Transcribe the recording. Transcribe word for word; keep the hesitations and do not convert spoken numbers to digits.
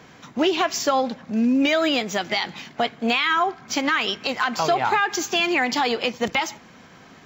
We have sold millions of them. But now, tonight, it, I'm oh, so yeah. proud to stand here and tell you it's the best